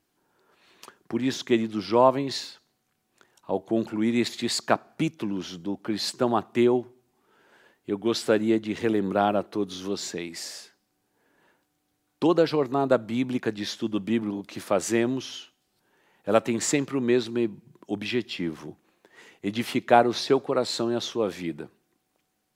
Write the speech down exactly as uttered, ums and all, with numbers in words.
Por isso, queridos jovens, ao concluir estes capítulos do cristão ateu, eu gostaria de relembrar a todos vocês. Toda a jornada bíblica, de estudo bíblico que fazemos, ela tem sempre o mesmo objetivo: edificar o seu coração e a sua vida.